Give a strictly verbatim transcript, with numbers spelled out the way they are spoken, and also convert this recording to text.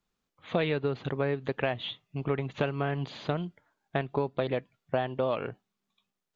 Five others survived the crash, including Salman's son and co-pilot Randall.